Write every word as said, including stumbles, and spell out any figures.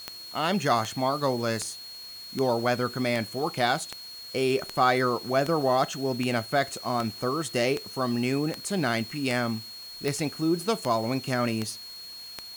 I'm Josh Margolis. Your Weather Command forecast. A fire weather watch will be in effect on Thursday from noon to nine p.m. This includes the following counties: